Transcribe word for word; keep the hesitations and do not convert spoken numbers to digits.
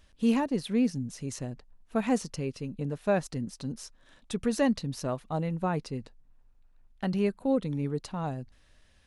He had his reasons, he said, for hesitating in the first instance to present himself uninvited, and he accordingly retired.